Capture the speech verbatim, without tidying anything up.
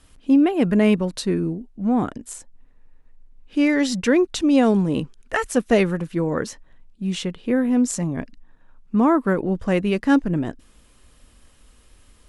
He may have been able to once. Here's Drink to Me Only. That's a favorite of yours. You should hear him sing it. Margaret will play the accompaniment.